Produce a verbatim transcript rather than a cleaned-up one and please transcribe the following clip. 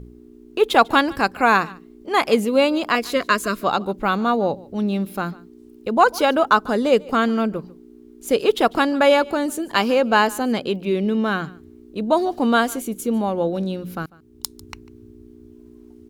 Itwa kwan kakra na eziwenyi ache asafo agoprama wo unyimfa. Ebotua do akwale kwan no do. Se itwa kwan baya kwansin aheba asa na eduonum a, ibo ho koma sisiti mall wo unyimfa.